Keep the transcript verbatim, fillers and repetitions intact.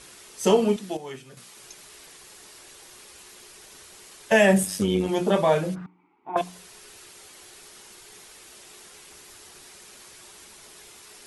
são muito boas, né? É, sim, no meu trabalho.